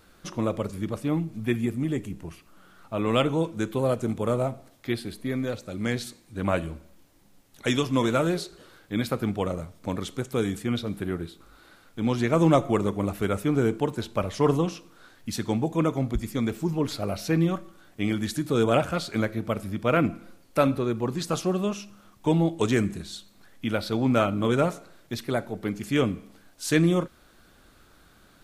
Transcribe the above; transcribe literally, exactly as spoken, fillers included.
con la participación de diez mil equipos a lo largo de toda la temporada que se extiende hasta el mes de mayo. Hay dos novedades en esta temporada con respecto a ediciones anteriores. Hemos llegado a un acuerdo con la Federación de Deportes para Sordos y se convoca una competición de fútbol sala senior en el distrito de Barajas en la que participarán tanto deportistas sordos como oyentes. Y la segunda novedad es que la competición senior